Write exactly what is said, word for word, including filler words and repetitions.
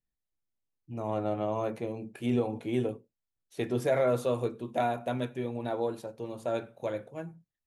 No, no, no, es que un kilo, un kilo. Si tú cierras los ojos y tú estás, estás metido en una bolsa, tú no sabes cuál es cuál.